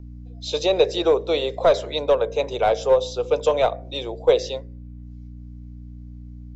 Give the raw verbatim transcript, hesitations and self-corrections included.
时间的记录对于快速运动的天体来说十分重要，例如彗星。